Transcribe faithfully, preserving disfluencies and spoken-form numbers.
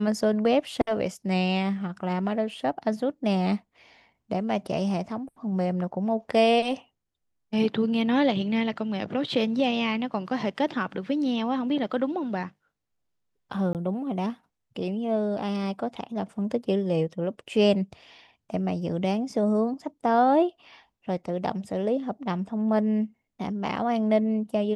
Amazon Web Service nè, hoặc là Microsoft Azure nè, để mà chạy hệ thống phần mềm nào cũng ok. Ê, tôi nghe nói là hiện nay là công nghệ blockchain với a i nó còn có thể kết hợp được với nhau á, không biết là có đúng không bà? Ừ, đúng rồi đó. Kiểu như a i có thể là phân tích dữ liệu từ blockchain để mà dự đoán xu hướng sắp tới, rồi tự động xử lý hợp đồng thông minh, đảm bảo an ninh cho dữ